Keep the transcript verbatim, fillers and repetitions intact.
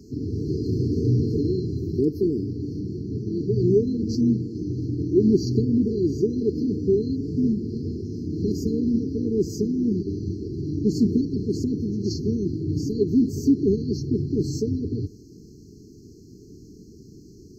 What's up? O Mustang da zero aqui perto, está saindo uma promoção com cinquenta por cento de desconto, sai vinte e cinco reais por pessoa.